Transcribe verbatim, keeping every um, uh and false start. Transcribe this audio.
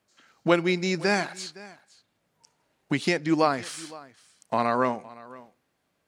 when we need that. We can't do life on our own.